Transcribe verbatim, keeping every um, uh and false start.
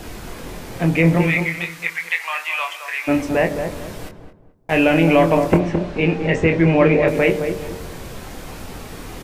and came from Epic Technology last three months back. I'm learning a lot of things in S A P Model F I.